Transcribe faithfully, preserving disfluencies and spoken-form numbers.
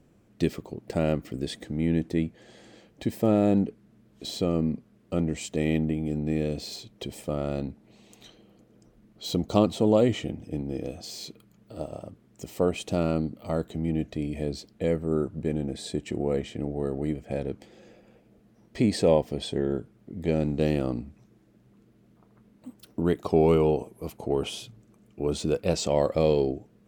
difficult time for this community, to find some understanding in this, to find some consolation in this. Uh, the first time our community has ever been in a situation where we've had a peace officer gunned down. Rick Coyle, of course, was the S R O